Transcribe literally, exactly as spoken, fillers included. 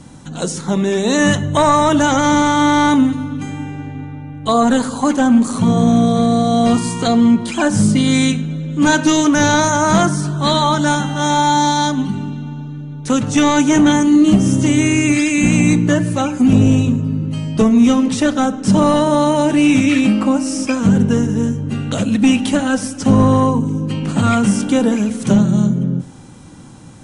از همه عالم آره خودم خواستم کسی ندونه از حالم، تو جای من نیستی بفهمی دنیام چقدر تاریک و سرده، قلبی که از تو پس گرفتم